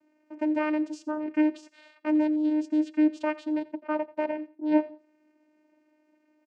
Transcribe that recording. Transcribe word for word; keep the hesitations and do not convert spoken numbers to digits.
them down into smaller groups, and then use these groups to actually make the product better. Yeah.